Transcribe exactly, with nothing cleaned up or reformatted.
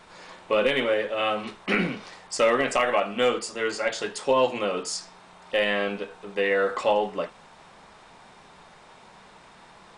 But anyway, um, so we're going to talk about notes. There's actually twelve notes, and they're called like